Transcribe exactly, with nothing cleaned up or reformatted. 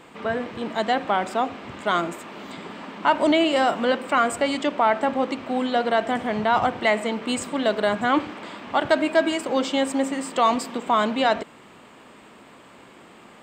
In other parts of France. अब उन्हें मतलब फ्रांस का ये जो पार्ट था बहुत ही कूल लग रहा था, ठंडा और प्लेजेंट पीसफुल लग रहा था। और कभी कभी इस ओशियंस में से स्टॉर्म्स तूफ़ान भी आते